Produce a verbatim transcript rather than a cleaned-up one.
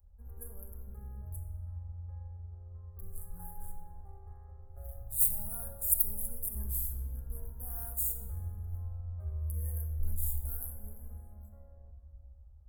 Жаль, что жизнь ошибок наших не прощает.